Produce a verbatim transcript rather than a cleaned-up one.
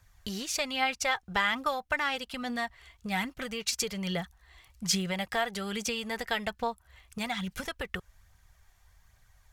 ഈ ശനിയാഴ്ച bank open ആയിരിക്കുമെന്ന് ഞാൻ പ്രതീക്ഷിച്ചിരുന്നില്ല. ജീവനക്കാർ ജോലി ചെയ്യുന്നത് കണ്ടപ്പോ ഞാൻ അത്ഭുതപ്പെട്ടു.